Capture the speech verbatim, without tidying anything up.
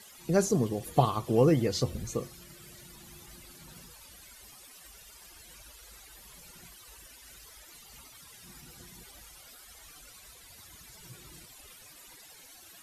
应该是这么说，法国的也是红色。